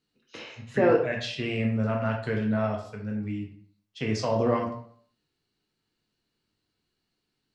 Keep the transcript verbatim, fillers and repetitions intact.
create So that shame that I'm not good enough, and then we chase all the wrong